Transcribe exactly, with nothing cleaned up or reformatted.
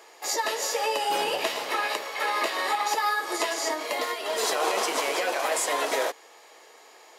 伤心，像不像小表演？想要跟姐姐一样，赶快生一个。